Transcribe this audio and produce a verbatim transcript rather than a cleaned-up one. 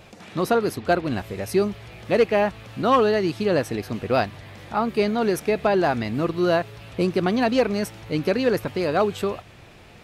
No salve su cargo en la federación, Gareca no volverá a dirigir a la selección peruana, aunque no les quepa la menor duda en que mañana viernes, en que arriba el estratega gaucho